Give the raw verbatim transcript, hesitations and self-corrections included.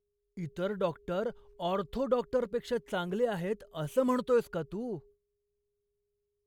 इतर doctor ortho डॉक्टरपेक्षा चांगले आहेत असं म्हणतोयस का तू?